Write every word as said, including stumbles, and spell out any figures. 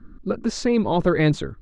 Let the same author answer.